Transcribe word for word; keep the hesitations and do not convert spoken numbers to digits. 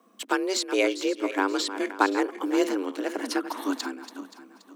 پننِس P H D programmes پٮ۪ٹھ پننٮ۪ن اُمیدن متعلق رژھا کھوژان